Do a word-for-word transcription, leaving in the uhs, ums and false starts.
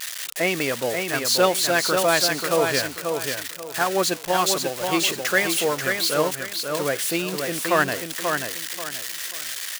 amiable, amiable and self-sacrificing Kohen. Kohen. How was it possible that he should transform himself to a fiend incarnate?